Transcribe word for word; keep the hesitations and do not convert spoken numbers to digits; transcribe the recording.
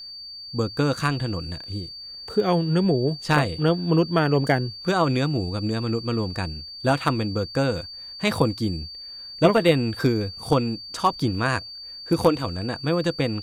เบอร์เกอร์ข้างถนนน่ะพี่เพื่อเอาเนื้อหมูใช่เนื้อมนุษย์มารวมกันเพื่อเอาเนื้อหมูกับเนื้อมนุษย์มารวมกันแล้วทำเป็นเบอร์เกอร์ให้คนกินแล้วประเด็นคือคนชอบกินมากคือคนแถวนั้นน่ะไม่ว่าจะเป็น